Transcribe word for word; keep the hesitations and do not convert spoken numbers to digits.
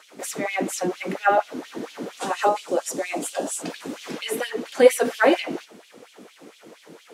experience and think about uh, how people experience this, is the place of writing.